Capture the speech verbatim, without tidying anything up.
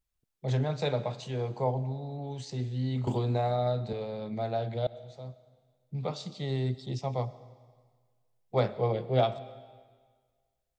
Moi, j'aime bien, tu sais, la partie euh, Cordoue, Séville, Grenade, euh, Malaga, tout ça. Une partie qui est, qui est sympa. Ouais, ouais, ouais, ouais. Après,